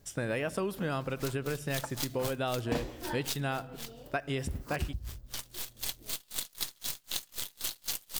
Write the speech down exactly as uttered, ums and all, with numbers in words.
Tak ja sa usmievam, pretože presne ak si ty povedal, že väčšina ta- je taký